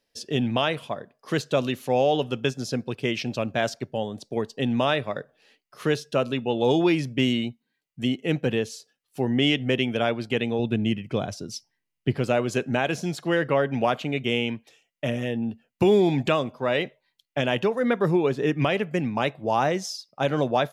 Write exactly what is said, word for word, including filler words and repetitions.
in my heart, Chris Dudley, for all of the business implications on basketball and sports, in my heart, Chris Dudley will always be the impetus for me admitting that I was getting old and needed glasses, because I was at Madison Square Garden watching a game and boom, dunk, right? And I don't remember who it was. It might have been Mike Wise. I don't know why.